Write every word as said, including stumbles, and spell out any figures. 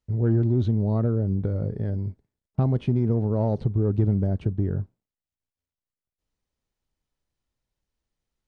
and where you're losing water, and uh, and how much you need overall to brew a given batch of beer.